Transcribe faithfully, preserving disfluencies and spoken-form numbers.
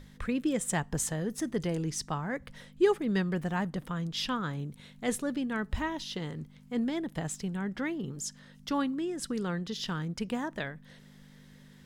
Previous episodes of the Daily Spark, you'll remember that I've defined shine as living our passion and manifesting our dreams. Join me as we learn to shine together.